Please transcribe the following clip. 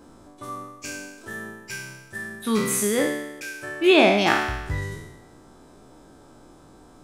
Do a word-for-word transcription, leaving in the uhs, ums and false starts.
主词月亮。